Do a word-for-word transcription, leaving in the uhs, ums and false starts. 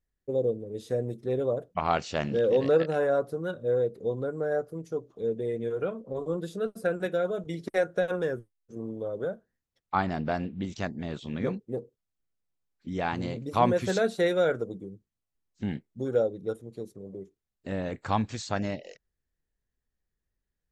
var onların şenlikleri var. Bahar Ve şenlikleri. onların hayatını evet onların hayatını çok e, beğeniyorum. Onun dışında sen de galiba Bilkent'ten mezunsun abi. Aynen, ben Bilkent Ne, mezunuyum. ne- Yani Bizim kampüs, mesela şey vardı bugün. hı, Buyur abi lafını kesme buyur. e, kampüs hani